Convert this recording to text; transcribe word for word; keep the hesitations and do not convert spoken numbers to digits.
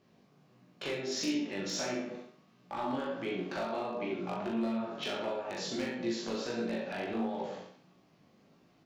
Ken Seet and Syed Ahmad bin Kabir bin Abdullah Jabbar has met this person that I know of.